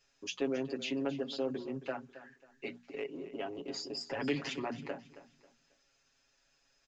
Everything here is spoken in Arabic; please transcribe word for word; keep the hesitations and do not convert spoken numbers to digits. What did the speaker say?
مش تقبل انت تشيل مادة بسبب ان انت ات- يعني اس- استهبلت في مادة.